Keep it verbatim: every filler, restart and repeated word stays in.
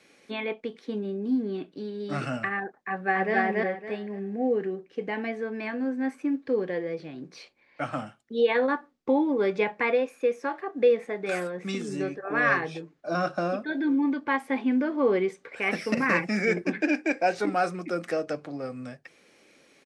Ela é pequenininha e Aham. a a varanda tem um muro que dá mais ou menos na cintura da gente. Aham. E ela pula de aparecer só a cabeça dela, assim, do outro Misericórdia. lado, e Aham. todo mundo passa rindo horrores, porque acha o máximo. Acha o máximo o tanto que ela tá pulando, né.